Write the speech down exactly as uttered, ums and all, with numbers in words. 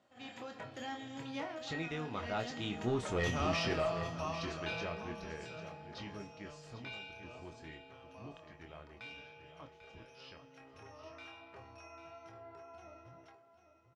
शनिदेव महाराज की वो स्वयं शिला जिसमें जागृत है जीवन के समस्त दुखों से मुक्ति दिलाने की अद्भुत शक्ति।